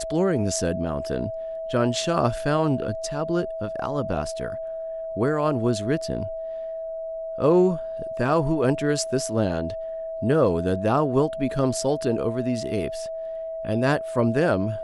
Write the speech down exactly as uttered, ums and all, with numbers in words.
Exploring the said mountain, Janshah found a tablet of alabaster, whereon was written, O thou who enterest this land, know that thou wilt become sultan over these apes, and that from them